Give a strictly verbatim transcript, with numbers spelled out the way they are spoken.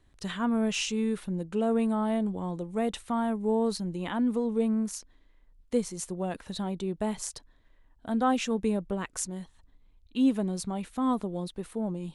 to hammer a shoe from the glowing iron while the red fire roars and the anvil rings. This is the work that I do best, and I shall be a blacksmith, even as my father was before me.